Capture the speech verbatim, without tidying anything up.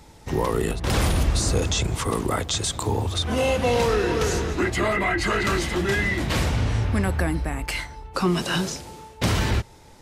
Warriors searching for a righteous cause. War boys! Return my treasures to me! We're not going back. Come with us.